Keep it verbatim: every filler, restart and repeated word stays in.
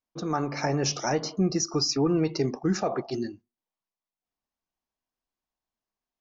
Sollte man keine streitigen Diskussionen mit dem Prüfer beginnen.